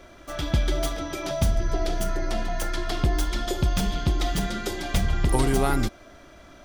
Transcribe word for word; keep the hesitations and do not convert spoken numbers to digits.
オールワン